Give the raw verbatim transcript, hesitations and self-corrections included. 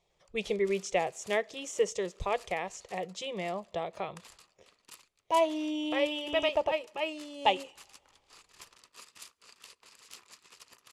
We can be reached at snarky sisters podcast at gmail dot com. Bye. Bye. Bye. Bye. Bye. Bye. Bye.